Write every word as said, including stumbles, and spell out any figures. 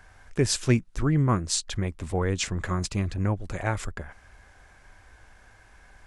this fleet three months to make the voyage from Constantinople to Africa.